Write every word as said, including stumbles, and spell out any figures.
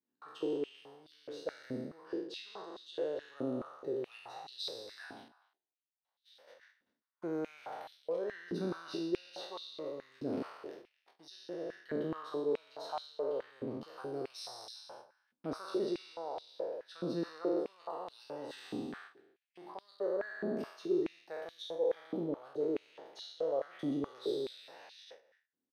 그쪽으로 시작했는데 지금은 이제 그런 것들이 많아졌습니다. 그 올해 이천이십 년 이제 대통령 선거가 사월 정도밖에 안 남았습니다. 사실 지금 뭐 전 세계가 코로나가 많이 이 코로나 때문에 지금 이 대통령 선거 활동이 완전히 장벽을 뒤집어 놨습니다.